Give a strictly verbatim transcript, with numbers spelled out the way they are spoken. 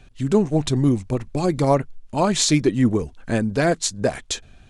You don't want to move, but by God, I see that you will, and that's that.